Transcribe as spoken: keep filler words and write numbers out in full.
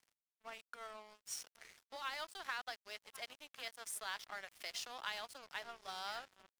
white girls. Well, I also have like with it's anything P S L slash artificial. I also I love